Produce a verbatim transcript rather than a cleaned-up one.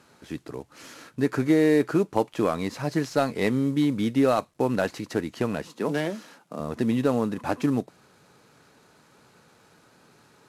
수 있도록. 근데 그게 그 법 조항이 사실상 엠비 미디어 악법 날치기 처리 기억나시죠? 네. 어, 그때 민주당 의원들이 밧줄 묶고